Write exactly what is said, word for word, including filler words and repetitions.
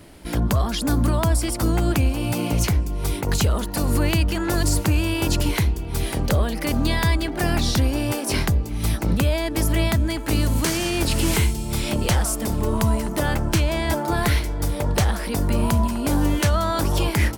Можно бросить курить, к черту выкинуть спички, только дня не прожить мне без вредной привычки. Я с тобою до пепла, до хрипения